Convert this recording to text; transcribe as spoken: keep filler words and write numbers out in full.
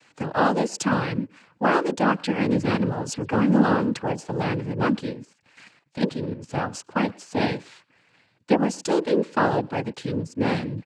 that all this time, while the doctor and his animals were going along towards the land of the monkeys, thinking themselves quite safe, they were still being followed by the king's men,